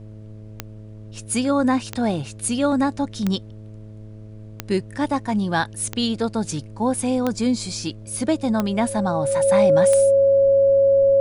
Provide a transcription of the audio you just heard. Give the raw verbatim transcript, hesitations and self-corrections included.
必要な人へ必要な時に。物価高にはスピードと実効性を遵守し、すべての皆様を支えます。